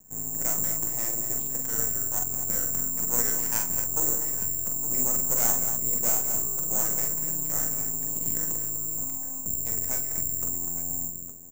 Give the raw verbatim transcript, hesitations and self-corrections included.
put out pens or stickers or buttons or embroidered hats or photo shirts. We want to put out the news out of the water management charge on t-shirts in the country.